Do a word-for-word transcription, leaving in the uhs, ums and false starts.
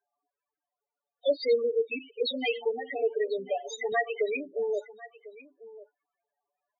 El seu logotip és una icona que representa esquemàticament un